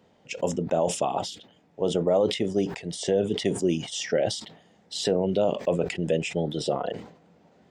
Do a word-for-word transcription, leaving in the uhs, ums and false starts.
of the Belfast was a relatively conservatively stressed cylinder of a conventional design.